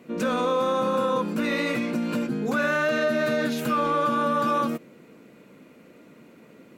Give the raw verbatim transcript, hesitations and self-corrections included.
Don't be wishful.